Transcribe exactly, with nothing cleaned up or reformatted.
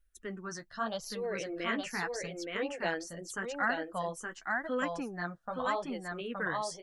husband was a connoisseur in man traps and man traps and such articles, such articles, collecting them from all his neighbors.